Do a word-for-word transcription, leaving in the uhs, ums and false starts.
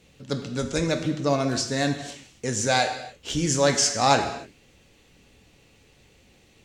The, the thing that people don't understand is that he's like Scotty.